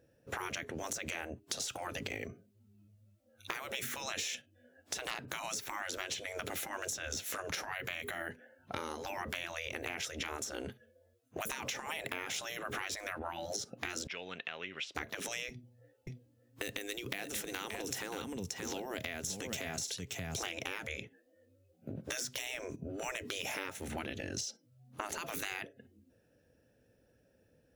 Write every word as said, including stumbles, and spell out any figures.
project once again to score the game. I would be foolish to not go as far as mentioning the performances from Troy Baker, uh, Laura Bailey, and Ashley Johnson. Without Troy and Ashley reprising their roles as Joel and Ellie respectively, and, and then you add the phenomenal talent, phenomenal talent Laura adds Laura to the cast, the cast playing Abby, this game wouldn't be half of what it is. On top of that,